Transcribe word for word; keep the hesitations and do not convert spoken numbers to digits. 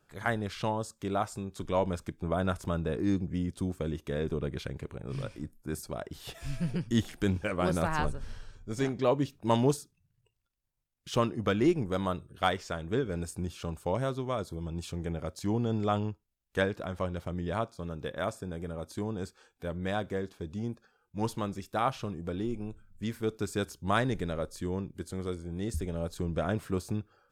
keine Chance gelassen zu glauben, es gibt einen Weihnachtsmann, der irgendwie zufällig Geld oder Geschenke bringt. Das war ich. Ich bin der Weihnachtsmann. Deswegen glaube ich, man muss schon überlegen, wenn man reich sein will, wenn es nicht schon vorher so war, also wenn man nicht schon generationenlang Geld einfach in der Familie hat, sondern der Erste in der Generation ist, der mehr Geld verdient, muss man sich da schon überlegen, wie wird das jetzt meine Generation bzw. die nächste Generation beeinflussen,